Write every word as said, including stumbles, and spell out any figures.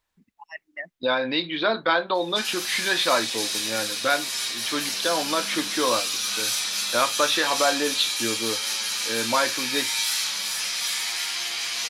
Hâliyle. Yani ne güzel, ben de onların çöküşüne şahit oldum yani. Ben çocukken onlar çöküyorlardı işte. E, hatta şey haberleri çıkıyordu. Eee, Michael Jack